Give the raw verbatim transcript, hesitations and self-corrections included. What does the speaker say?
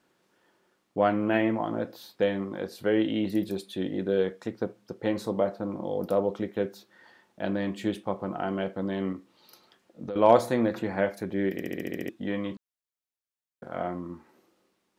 one name on it, then it's very easy just to either click the, the pencil button or double click it and then choose Pop on I map. And then the last thing that you have to do is you need to um,